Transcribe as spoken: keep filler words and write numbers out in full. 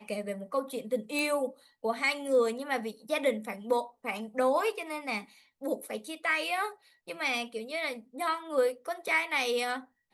kể về một câu chuyện tình yêu của hai người, nhưng mà vì gia đình phản bộ phản đối cho nên là buộc phải chia tay á. Nhưng mà kiểu như là do người con trai này ờ,